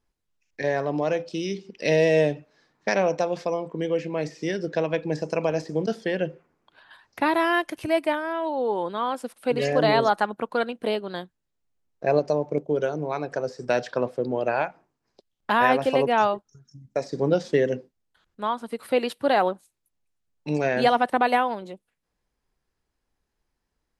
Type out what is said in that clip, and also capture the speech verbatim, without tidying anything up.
É, ela mora aqui. É... Cara, ela tava falando comigo hoje mais cedo que ela vai começar a trabalhar segunda-feira. Caraca, que legal! Nossa, eu fico feliz É, por ela. Ela moço. tava procurando emprego, né? Ela tava procurando lá naquela cidade que ela foi morar. Aí Ai, ela que falou que legal. tá segunda-feira. Nossa, eu fico feliz por ela. E ela É. vai trabalhar onde?